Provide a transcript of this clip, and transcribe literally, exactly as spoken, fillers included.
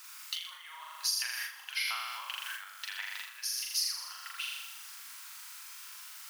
Die Union ist der führende Standort für Direktinvestitionen durch